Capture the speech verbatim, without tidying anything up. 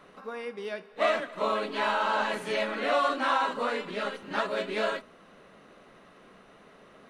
Ногой бьет, эх, коня землю ногой бьет, ногой бьет.